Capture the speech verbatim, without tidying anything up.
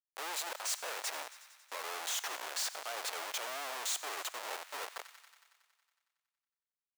There is an asperity, rather than strictness, about her which unusual spirits would not brook.